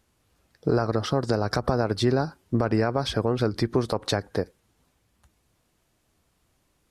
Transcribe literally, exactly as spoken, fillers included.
La grossor de la capa d'argila variava segons el tipus d'objecte.